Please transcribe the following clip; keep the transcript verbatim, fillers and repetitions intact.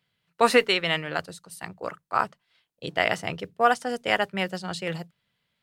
positiivinen yllätys, kun sen kurkkaat itse ja senkin puolesta sä tiedät, miltä se on sillä